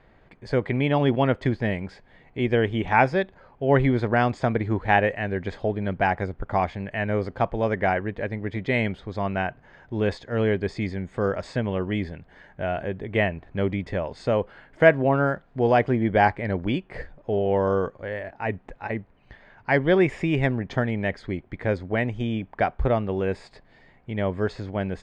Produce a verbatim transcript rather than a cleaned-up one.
So it can mean only one of two things. Either he has it, or he was around somebody who had it and they're just holding him back as a precaution. And there was a couple other guys. I think Richie James was on that list earlier this season for a similar reason. Uh, again, no details. So Fred Warner will likely be back in a week, or uh, I, I, I really see him returning next week, because when he got put on the list, you know, versus when the